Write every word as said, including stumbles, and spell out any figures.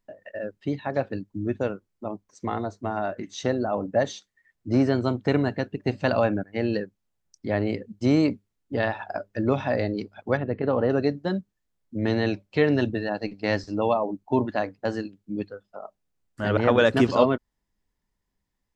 في حاجه في الكمبيوتر لو انت تسمع عنها اسمها الشيل او الباش. دي زي نظام ترمينال كانت بتكتب فيها الاوامر، هي اللي يعني دي يعني اللوحه يعني واحده كده قريبه جدا من الكيرنل بتاعت الجهاز اللي هو او الكور بتاع جهاز الكمبيوتر ف انا يعني هي بحاول اكيب بتنفذ اب اوامر.